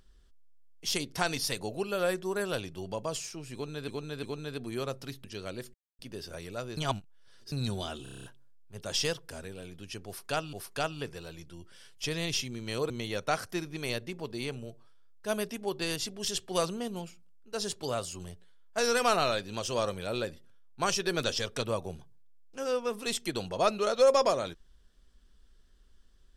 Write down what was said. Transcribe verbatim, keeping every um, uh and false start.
Σεϊτάνι σε κοκούλα, λέει του ρε, λέει του, ο παπάς σου σηκώνεται, σηκώνεται, σηκώνεται που η ώρα τρεις του και γαλεύκεται σε αγελάδες, νιαμ, νιουάλ, με τα σέρκα ρε, λέει του, και ποφκάλεται, λέει του, και δεν έχει με ώρα, με για τάχτερη, με για τίποτε, γε μου, κάμε τίποτε, εσύ που είσαι σπουδασμένος, δεν τα σε σπουδάζουμε. Άρα ρε μάνα, λέει της, μα σοβαρό μιλά, λέει της, μάχεται με τα σέρκα του ακόμα. Ε, βρίσκει τον παπάν του, τώρα παπά, λέει.